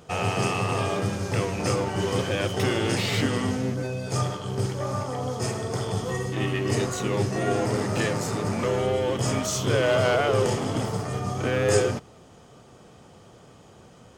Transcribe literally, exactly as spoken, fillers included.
I don't know, we'll have to shoot. It's a war against the North and South. And